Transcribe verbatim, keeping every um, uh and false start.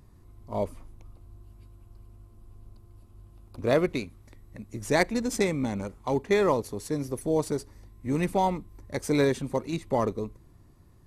of gravity. In exactly the same manner out here also, since the force is uniform acceleration for each particle,